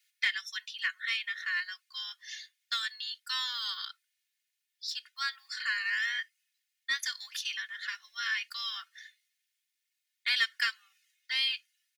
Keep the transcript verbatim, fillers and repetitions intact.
แต่ละคนทีหลังให้นะคะแล้วก็ตอนนี้ก็คิดว่าลูกค้าน่าจะโอเคแล้วนะคะเพราะว่าไอก็ได้รับกรรมได้